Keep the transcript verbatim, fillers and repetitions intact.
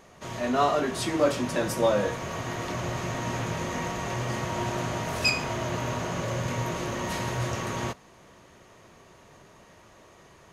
and not under too much intense light.